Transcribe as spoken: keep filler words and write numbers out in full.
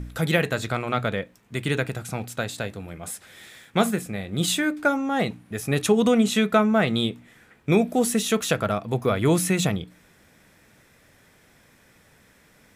限られた時間の中でできるだけたくさんお伝えしたいと思います。まずですね、にしゅうかんまえですね、ちょうどにしゅうかんまえに濃厚接触者から僕は陽性者に